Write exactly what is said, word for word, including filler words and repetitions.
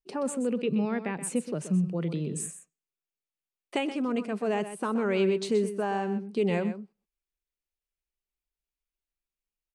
tell us a little bit more about syphilis and what it is? Thank you, Monica, for that summary, which is, um, you know,